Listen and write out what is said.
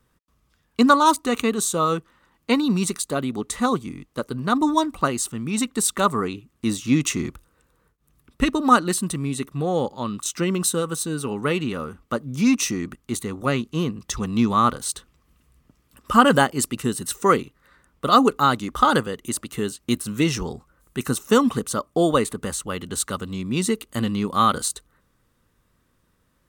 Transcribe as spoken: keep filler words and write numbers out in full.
In the last decade or so, any music study will tell you that the number one place for music discovery is YouTube. People might listen to music more on streaming services or radio, but YouTube is their way in to a new artist. Part of that is because it's free, but I would argue part of it is because it's visual, because film clips are always the best way to discover new music and a new artist.